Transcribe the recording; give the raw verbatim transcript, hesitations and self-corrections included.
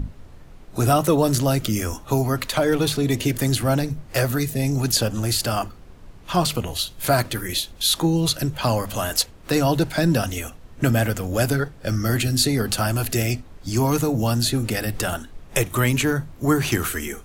Without the ones like you, who work tirelessly to keep things running, everything would suddenly stop. Hospitals, factories, schools, and power plants, they all depend on you. No matter the weather, emergency, or time of day, you're the ones who get it done. At Grainger, we're here for you